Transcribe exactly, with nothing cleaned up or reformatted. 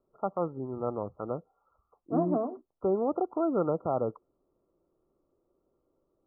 ficar sozinho na nossa, né? E uhum. tem outra coisa, né, cara?